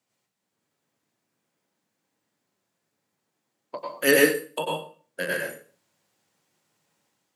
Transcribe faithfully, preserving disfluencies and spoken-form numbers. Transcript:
Eh, oh, eh.